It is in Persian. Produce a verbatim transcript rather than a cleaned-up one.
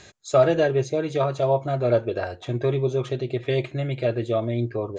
ساره در بسیاری جاها جواب ندارد بدهد، چون طوری بزرگ شده که فکر نمی‌کرده جامعه اینطور